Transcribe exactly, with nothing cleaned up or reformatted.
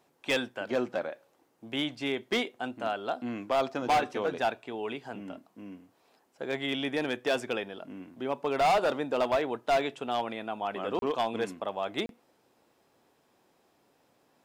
ಗೆಲ್ತಾರೆ ಗೆಲ್ತಾರೆ ಬಿಜೆಪಿ ಅಂತ ಅಲ್ಲ, ಬಾಲಚಂದ್ರ ಜಾರಕಿಹೊಳಿ ಅಂತ. ಹಾಗಾಗಿ ಇಲ್ಲಿದೇನು ವ್ಯತ್ಯಾಸಗಳೇನಿಲ್ಲ. ಭೀಮಪ್ಪ ಗಡಾದ್, ಅರವಿಂದ್ ದಳವಾಯಿ ಒಟ್ಟಾಗಿ ಚುನಾವಣೆಯನ್ನ ಮಾಡಿದರು ಕಾಂಗ್ರೆಸ್ ಪರವಾಗಿ.